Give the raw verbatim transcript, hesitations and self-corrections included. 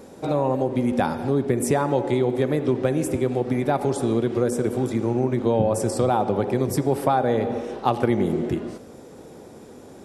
La mobilità, noi pensiamo che ovviamente urbanistica e mobilità forse dovrebbero essere fusi in un unico assessorato, perché non si può fare altrimenti.